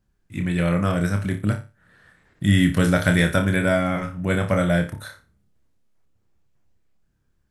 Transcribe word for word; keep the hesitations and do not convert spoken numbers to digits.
y me llevaron a ver esa película. Y pues la calidad también era buena para la época.